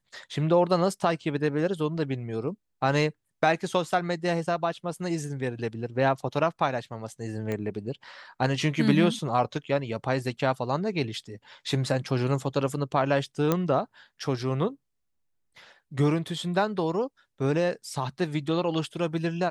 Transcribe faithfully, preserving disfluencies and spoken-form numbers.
Şimdi orada nasıl takip edebiliriz onu da bilmiyorum. Hani belki sosyal medya hesabı açmasına izin verilebilir veya fotoğraf paylaşmamasına izin verilebilir. Hani çünkü Hı hı. biliyorsun artık yani yapay zeka falan da gelişti. Şimdi sen çocuğunun fotoğrafını paylaştığında çocuğunun görüntüsünden doğru böyle sahte videolar oluşturabilirler.